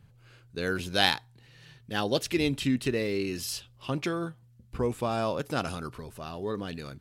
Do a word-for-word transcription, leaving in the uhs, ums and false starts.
there's that. Now let's get into today's hunter profile. It's not a hunter profile. What am I doing?